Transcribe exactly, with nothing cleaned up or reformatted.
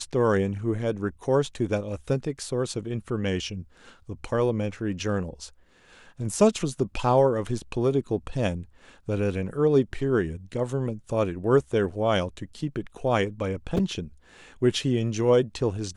historian who had recourse to that authentic source of information, the parliamentary journals. And such was the power of his political pen that at an early period government thought it worth their while to keep it quiet by a pension, which he enjoyed till his